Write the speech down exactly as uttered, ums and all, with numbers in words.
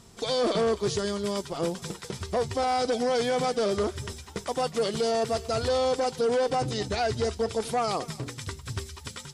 kò ṣọyún ní wọn fà ó ọba tó múra yín ọba tó lọ ọba tó lé ọba ta lé ọba tó rú ọba ti dá ẹjẹ kókó fáwọn